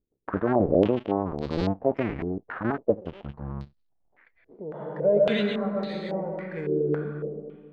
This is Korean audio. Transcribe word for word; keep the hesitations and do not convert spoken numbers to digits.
그동안 모르고 롱패딩 다 맡겼었거든. 그럴 길이니까 그